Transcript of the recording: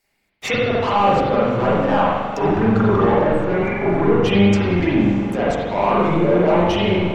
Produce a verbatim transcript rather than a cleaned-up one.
Hit the pause button right now. Open Google and search for Real G T V. That's R E A L G